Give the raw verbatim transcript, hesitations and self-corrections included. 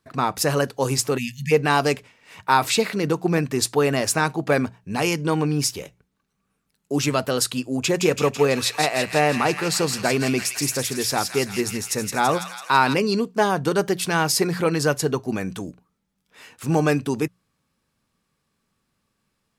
má přehled o historii objednávek a všechny dokumenty spojené s nákupem na jednom místě. Uživatelský účet je propojen s E R P Microsoft Dynamics tři sta šedesát pět Business Central a není nutná dodatečná synchronizace dokumentů. V momentu